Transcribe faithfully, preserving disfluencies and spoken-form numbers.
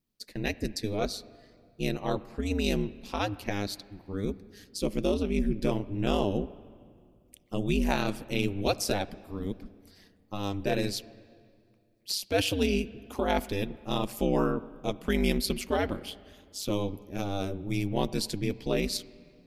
connected to us in our premium podcast group. So for those of you who don't know, uh, we have a WhatsApp group um, that is specially crafted uh, for uh, premium subscribers. So uh, we want this to be a place